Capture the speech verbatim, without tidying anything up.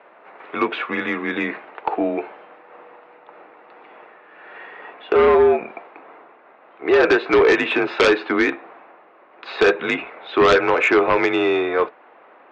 It looks really, really cool. So, yeah, there's no edition size to it, sadly. So I'm not sure how many of